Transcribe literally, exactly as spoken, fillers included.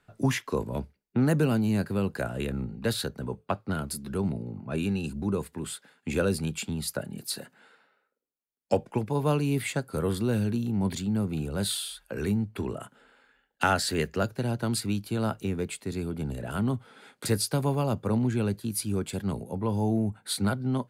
Uškovo nebyla nijak velká, jen deset nebo patnáct domů a jiných budov plus železniční stanice. Obklopoval ji však rozlehlý modřínový les Lintula a světla, která tam svítila i ve čtyři hodiny ráno, představovala pro muže letícího černou oblohou snadno